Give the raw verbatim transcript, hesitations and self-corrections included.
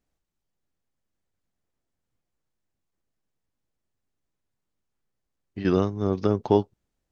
Yılanlardan kork